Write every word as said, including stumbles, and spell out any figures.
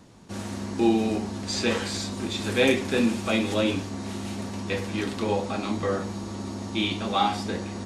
oh six, which is a very thin, fine line if you've got a number eight elastic.